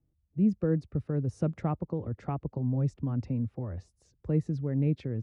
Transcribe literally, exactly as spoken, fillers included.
These birds prefer the subtropical or tropical moist montane forests, places where nature is